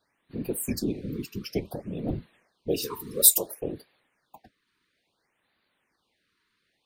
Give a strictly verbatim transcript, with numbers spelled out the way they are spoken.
Intercity in Richtung Stuttgart nehmen, welche auch in Rostock fällt.